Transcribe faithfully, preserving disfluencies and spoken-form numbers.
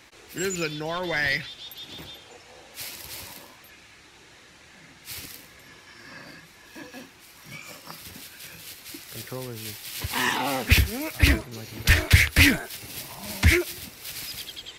Lives in Norway. Controlling me.